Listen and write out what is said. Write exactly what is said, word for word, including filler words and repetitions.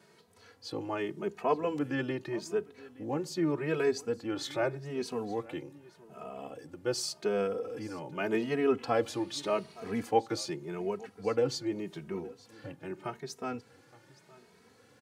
So my, my problem with the elite is that once you realize that your strategy is not working, uh, the best, uh, you know, managerial types would start refocusing, you know, what, what else we need to do. Right. And Pakistan